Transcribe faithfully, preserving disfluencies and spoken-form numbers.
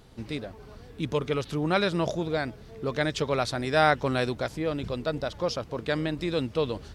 Mentira. Y porque los tribunales no juzgan lo que han hecho con la sanidad, con la educación y con tantas cosas, porque han mentido en todo.